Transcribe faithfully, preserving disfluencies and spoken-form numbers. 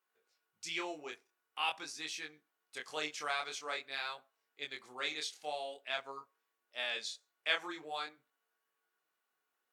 deal with opposition to Clay Travis right now in the greatest fall ever, as everyone